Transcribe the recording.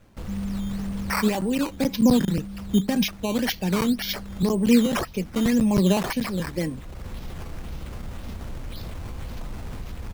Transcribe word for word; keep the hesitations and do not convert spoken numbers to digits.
Si avui ets molt ric i tens pobres parents, no oblides que tenen molt grosses les dents.